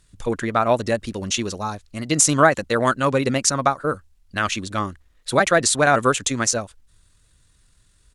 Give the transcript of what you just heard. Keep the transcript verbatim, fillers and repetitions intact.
poetry about all the dead people when she was alive, and it didn't seem right that there weren't nobody to make some about her. Now she was gone. So I tried to sweat out a verse or two myself.